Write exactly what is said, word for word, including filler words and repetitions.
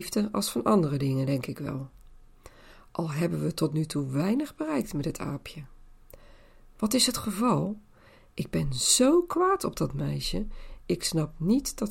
liefde als van andere dingen, denk ik wel. Al hebben we tot nu toe weinig bereikt met het aapje. Wat is het geval? Ik ben zo kwaad op dat meisje. Ik snap niet dat